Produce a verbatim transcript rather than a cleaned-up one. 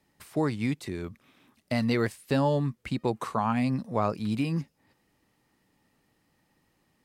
for YouTube, and they would film people crying while eating.